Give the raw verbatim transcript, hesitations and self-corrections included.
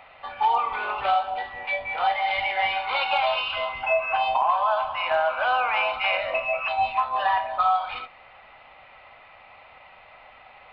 For Rudolph, join in any reindeer game. All of the other reindeers shoot like